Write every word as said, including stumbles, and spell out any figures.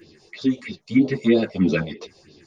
Krieg diente er im Sanitär.